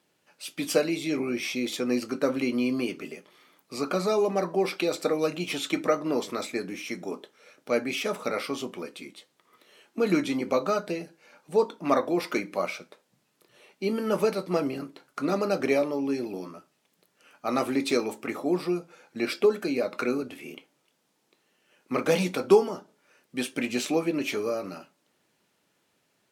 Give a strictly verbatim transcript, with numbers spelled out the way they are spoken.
специализирующаяся на изготовлении мебели, заказала Маргошке астрологический прогноз на следующий год, пообещав хорошо заплатить. Мы люди небогатые, вот Маргошка и пашет. Именно в этот момент к нам и нагрянула Илона. Она влетела в прихожую, лишь только я открыла дверь. «Маргарита дома?» – без предисловий начала она.